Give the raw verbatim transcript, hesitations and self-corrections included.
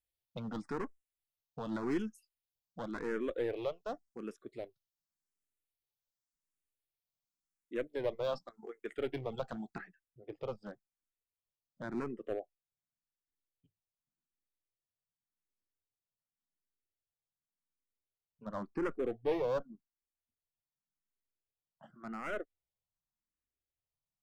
انجلترا ولا ويلز ولا إيرل... ايرلندا ولا اسكتلندا؟ يا ابني لما هي اصلا انجلترا دي المملكه المتحده، انجلترا ازاي؟ ايرلندا طبعا. ما انا قلت لك اوروبيه يا ابني. ما انا عارف.